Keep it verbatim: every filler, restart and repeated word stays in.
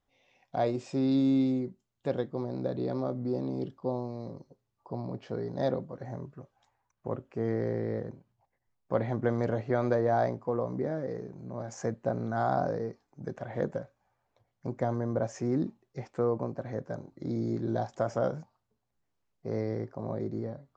Ahí sí te recomendaría más bien ir con, con mucho dinero, por ejemplo, porque, por ejemplo, en mi región de allá en Colombia eh, no aceptan nada de, de tarjeta. En cambio, en Brasil es todo con tarjeta y las tasas, eh, como diría,